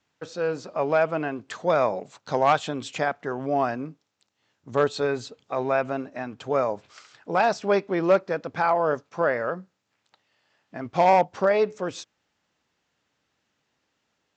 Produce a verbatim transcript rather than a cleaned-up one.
verses eleven and twelve. Colossians chapter one, verses eleven and twelve. Last week we looked at the power of prayer, and Paul prayed for